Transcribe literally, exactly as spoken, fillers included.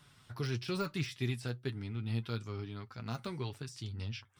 Akože čo za tých štyridsaťpäť minút, nie je to aj dvojhodinovka, na tom golfe stihneš,